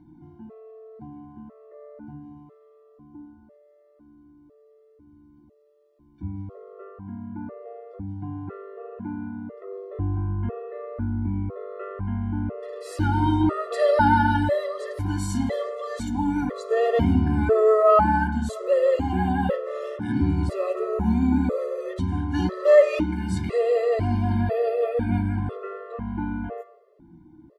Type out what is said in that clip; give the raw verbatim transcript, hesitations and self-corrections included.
Sometimes it's the simplest words that anchor our despair, and these are the words that make us care.